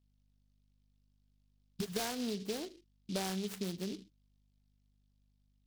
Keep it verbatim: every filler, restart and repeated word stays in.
Güzel miydi? Beğenmiş miydin?